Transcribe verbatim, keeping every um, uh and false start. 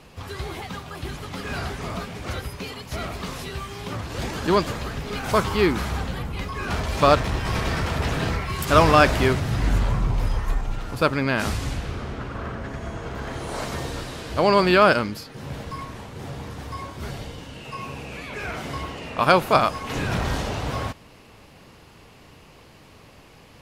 You want... Fuck you, bud. I don't like you. What's happening now? I want one of the items. Oh, health up.